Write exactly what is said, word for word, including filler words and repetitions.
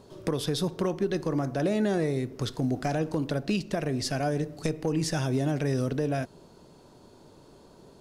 procesos propios de Cor Magdalena, de pues convocar al contratista, revisar a ver qué pólizas habían alrededor de la